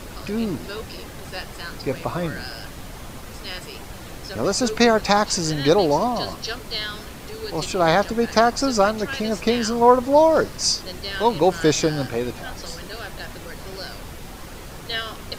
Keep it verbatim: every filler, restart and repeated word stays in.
Invoking, because that sounds get way behind more, uh, snazzy. So now let's just pay our taxes and, and get along. Just jump down, do what well, should I have to pay taxes? So I'm the King of Kings now, and Lord of Lords. Well, go fishing and pay the taxes. Window, I've got the word hello. Now, if